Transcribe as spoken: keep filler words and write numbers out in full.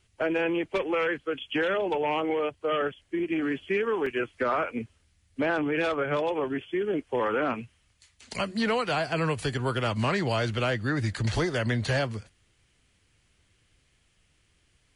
And then you put Larry Fitzgerald along with our speedy receiver we just got, and, man, we'd have a hell of a receiving corps then. Um, you know what? I, I don't know if they could work it out money-wise, but I agree with you completely. I mean, to have